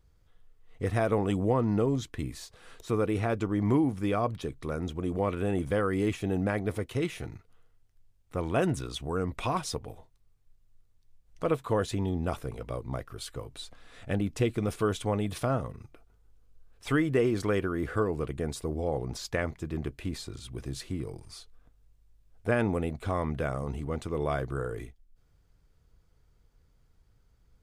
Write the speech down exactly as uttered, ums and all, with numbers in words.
It had only one nose piece, so that he had to remove the object lens when he wanted any variation in magnification. The lenses were impossible. But of course he knew nothing about microscopes, and he'd taken the first one he'd found. Three days later he hurled it against the wall and stamped it into pieces with his heels. Then, when he'd calmed down, he went to the library.